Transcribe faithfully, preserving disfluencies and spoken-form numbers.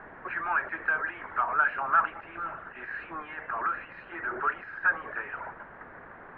Le document est établi par l'agent maritime et signé par l'officier de police sanitaire.